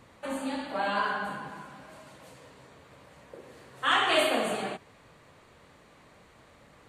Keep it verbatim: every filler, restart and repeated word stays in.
Questãozinha quatro. A questãozinha